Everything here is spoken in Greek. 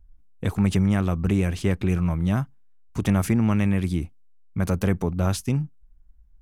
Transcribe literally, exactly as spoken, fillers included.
Έχουμε και μια λαμπρή αρχαία κληρονομιά που την αφήνουμε ανενεργή, μετατρέποντάς την